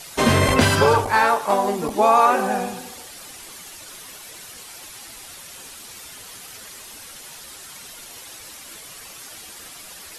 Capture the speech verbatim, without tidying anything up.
Go out on the water.